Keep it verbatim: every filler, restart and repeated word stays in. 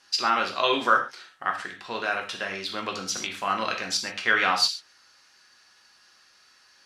Slam is over after he pulled out of today's Wimbledon semi-final against Nick Kyrgios.